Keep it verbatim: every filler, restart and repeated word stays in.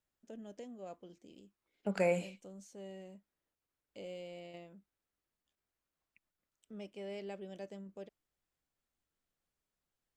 entonces no tengo Apple T V. Ok. Entonces eh, me quedé en la primera temporada